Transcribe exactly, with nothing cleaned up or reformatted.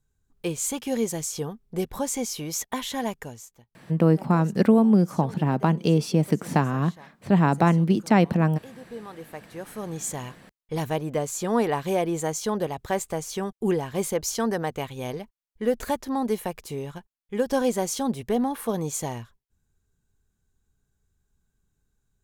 et sécurisation des processus achat Lacoste โดยความร่วมมือของสถาบันเอเชียศึกษาสถาบันวิจัยพลังงาน La validation et la réalisation de la prestation ou la réception de matériel, le traitement des factures, l'autorisation du paiement fournisseur.